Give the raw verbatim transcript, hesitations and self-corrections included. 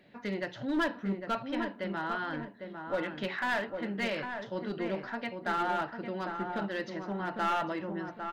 제작진이나 정말 불가피할 때만 뭐 이렇게 할 텐데 저도 노력하겠다. 그동안 불편들을 죄송하다 뭐 이러면서